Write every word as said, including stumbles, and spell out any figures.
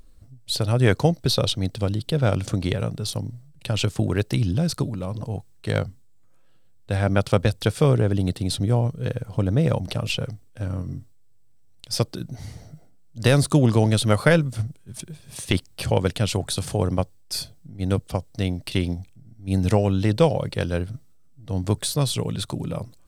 Sen hade jag kompisar som inte var lika väl fungerande, som kanske for rätt illa i skolan, och eh, det här med att vara bättre för är väl ingenting som jag eh, håller med om kanske. Eh, så att den skolgången som jag själv fick har väl kanske också format min uppfattning kring min roll idag, eller de vuxnas roll i skolan.